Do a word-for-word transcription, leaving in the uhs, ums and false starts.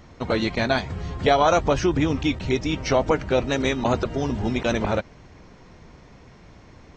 का ये कहना है कि आवारा पशु भी उनकी खेती चौपट करने में महत्वपूर्ण भूमिका निभा रहे हैं।